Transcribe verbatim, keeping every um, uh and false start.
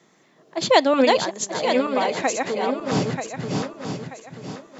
Actually I don't really understand. Actually I don't really understand.